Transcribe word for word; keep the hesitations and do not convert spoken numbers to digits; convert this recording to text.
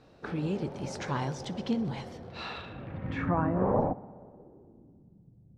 created these trials to begin with. Trials?